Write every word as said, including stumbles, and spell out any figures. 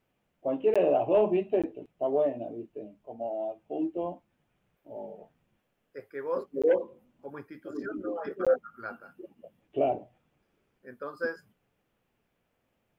cualquiera de las dos, ¿viste? Está buena, ¿viste? Como adjunto o... Es que vos, vos como institución, no hay para la plata. Claro. Entonces,